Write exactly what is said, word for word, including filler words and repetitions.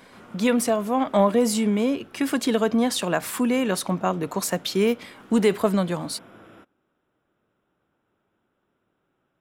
Guillaume Servan, en résumé, que faut-il retenir sur la foulée lorsqu'on parle de course à pied ou d'épreuves d'endurance ?